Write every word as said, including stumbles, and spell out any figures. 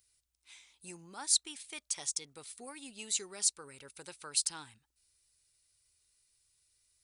You must be fit tested before you use your respirator for the first time.